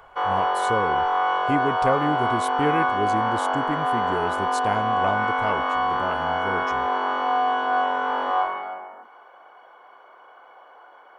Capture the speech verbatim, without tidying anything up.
Not so. He would tell you that his spirit was in the stooping figures that stand round the couch of the dying Virgin.